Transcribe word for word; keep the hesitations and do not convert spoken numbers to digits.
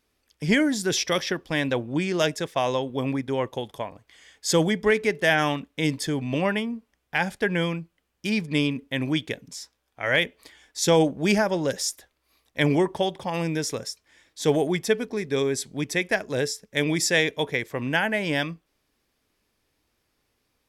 here is the structure plan that we like to follow when we do our cold calling. So we break it down into morning, afternoon, evening, and weekends. All right. So we have a list and we're cold calling this list. So what we typically do is we take that list and we say, okay, from nine a.m.